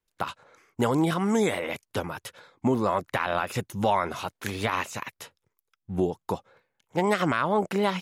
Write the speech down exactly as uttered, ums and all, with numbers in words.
Mutta ne on ihan mielettömät. Mulla on tällaiset vanhat räsät. Vuokko. Ja nämä on kyllä